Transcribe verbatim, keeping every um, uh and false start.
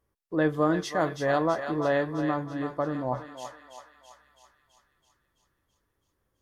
Levante a vela e leve o navio para o norte.